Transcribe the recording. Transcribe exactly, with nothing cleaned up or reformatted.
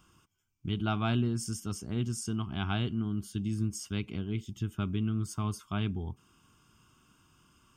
Mittlerweile ist es das älteste noch erhaltene und zu diesem Zweck errichtete Verbindungshaus Freiburg.